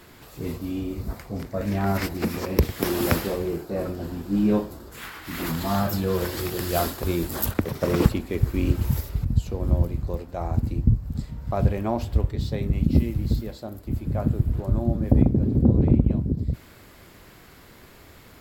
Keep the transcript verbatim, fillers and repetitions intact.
e di accompagnarvi verso la gioia eterna di Dio, di Mario e degli altri preti che qui sono ricordati. Padre nostro che sei nei cieli, sia santificato il tuo nome, venga il tuo regno.